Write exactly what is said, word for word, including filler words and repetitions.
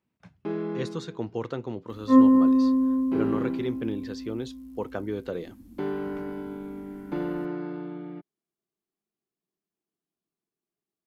Estos se comportan como procesos normales, pero no requieren penalizaciones por cambio de tarea.